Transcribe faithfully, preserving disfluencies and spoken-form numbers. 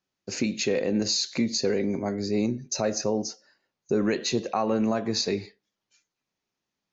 a feature in the Scootering magazine titled "The Richard Allen Legacy".